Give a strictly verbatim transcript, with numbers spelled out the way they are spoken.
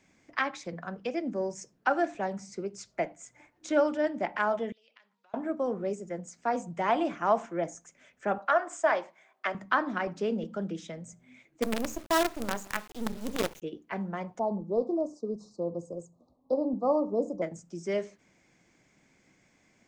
Action on it involves overflowing sewage pits. Children, the elderly, and vulnerable residents face daily health risks from unsafe and unhygienic conditions. The municipality must act immediately and maintain regular sewage services. Edenville residents deserve